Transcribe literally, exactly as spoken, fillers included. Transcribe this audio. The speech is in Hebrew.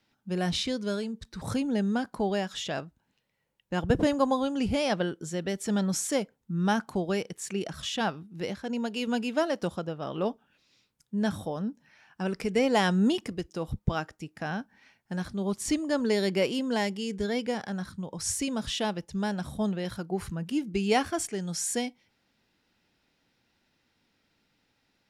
ולהשאיר דברים פתוחים למה קורה עכשיו. והרבה פעמים גם אומרים לי, היי, אבל זה בעצם הנושא, מה קורה אצלי עכשיו, ואיך אני מגיב, מגיבה לתוך הדבר, לא? נכון, אבל כדי להעמיק בתוך פרקטיקה, אנחנו רוצים גם לרגעים להגיד, רגע, אנחנו עושים עכשיו את מה נכון ואיך הגוף מגיב, ביחס לנושא